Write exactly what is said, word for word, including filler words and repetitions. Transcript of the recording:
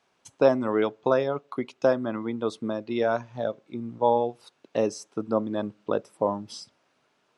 Since then, RealPlayer, QuickTime and Windows Media have evolved as the dominant platforms.